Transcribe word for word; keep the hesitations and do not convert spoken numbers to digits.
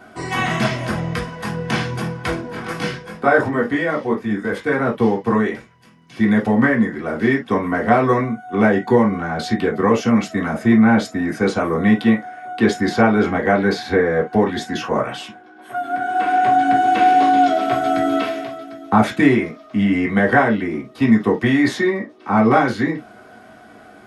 Τα έχουμε πει από τη Δευτέρα το πρωί. Την επομένη δηλαδή των μεγάλων λαϊκών συγκεντρώσεων στην Αθήνα, στη Θεσσαλονίκη και στις άλλες μεγάλες πόλεις της χώρας. Αυτή η μεγάλη κινητοποίηση αλλάζει